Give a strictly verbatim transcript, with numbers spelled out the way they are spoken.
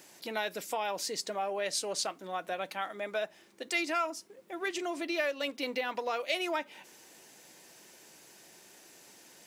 you know, the file system O S or something like that. I can't remember the details. Original video linked in down below. Anyway,